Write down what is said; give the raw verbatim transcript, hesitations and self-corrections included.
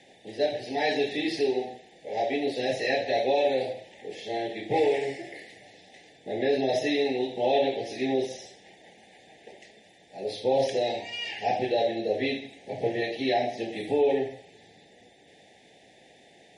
Os exemplos mais difíceis, o Rabino só recebe que agora, o Shana Kippur, mas mesmo assim, na última hora, conseguimos a resposta rápida do David para vir aqui antes do Kippur.